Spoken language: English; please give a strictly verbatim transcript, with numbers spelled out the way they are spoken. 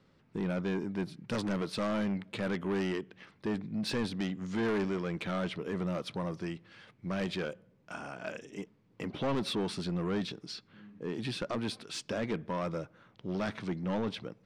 You know, it doesn't have its own category. It, there seems to be very little encouragement, even though it's one of the major uh, employment sources in the regions. It just, I'm just staggered by the lack of acknowledgement.